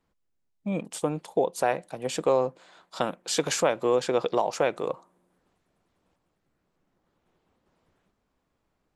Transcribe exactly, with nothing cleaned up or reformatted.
玉村拓哉，感觉是个很是个帅哥，是个老帅哥。